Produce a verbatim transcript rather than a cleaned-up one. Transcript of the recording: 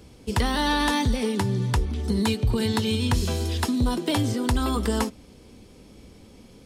Darling, ni kweli mapenzi unoga